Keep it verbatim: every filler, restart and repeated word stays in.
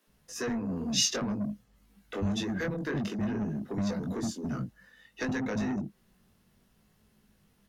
생 시장은 도무지 회복될 기미를 보이지 않고 있습니다. 현재까지